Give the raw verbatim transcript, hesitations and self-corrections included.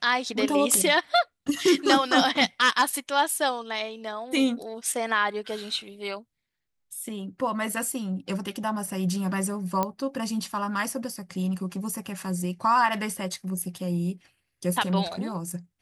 Ai, que Muita loucura. delícia. Não, não, é a, a situação, né? E não Sim. o cenário que a gente viveu. Sim, pô, mas assim, eu vou ter que dar uma saidinha, mas eu volto pra gente falar mais sobre a sua clínica, o que você quer fazer, qual a área da estética você quer ir, que eu Tá fiquei muito bom? curiosa.